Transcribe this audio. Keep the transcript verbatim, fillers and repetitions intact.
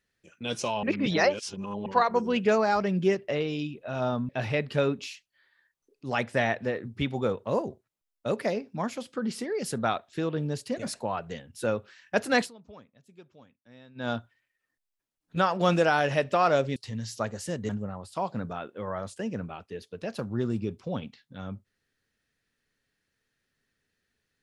And that's all. Mickey Yanks will probably go out and get a um, a head coach like that, that people go, oh, okay, Marshall's pretty serious about fielding this tennis yeah. squad then. So that's an excellent point. That's a good point. And uh, not one that I had thought of. You know, tennis, like I said, when I was talking about, or I was thinking about this, but that's a really good point. Um,